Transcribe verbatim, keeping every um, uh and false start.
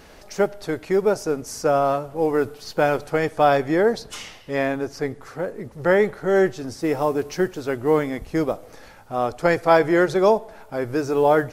Trip to Cuba since uh, over a span of twenty-five years, and it's incre- very encouraging to see how the churches are growing in Cuba. Uh, twenty-five years ago, I visited a large